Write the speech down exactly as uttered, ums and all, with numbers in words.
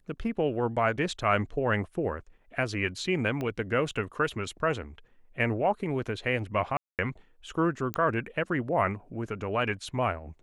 The people were by this time pouring forth, as he had seen them with the ghost of Christmas present, and walking with his hands behind him, Scrooge regarded every one with a delighted smile.